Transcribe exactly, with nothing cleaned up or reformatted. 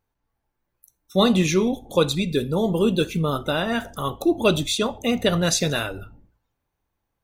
Point du Jour produit de nombreux documentaires en coproduction internationale.